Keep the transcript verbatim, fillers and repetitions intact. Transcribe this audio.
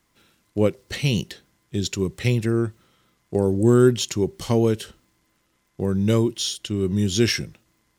what paint is to a painter, or words to a poet, or notes to a musician.